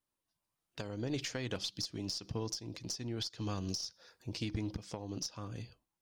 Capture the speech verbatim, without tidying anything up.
There are many trade-offs between supporting continuous commands and keeping performance high.